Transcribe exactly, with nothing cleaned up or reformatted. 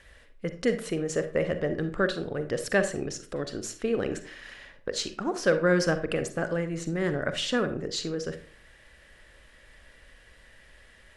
It did seem as if they had been impertinently discussing Missus Thornton's feelings, but she also rose up against that lady's manner of showing that she was a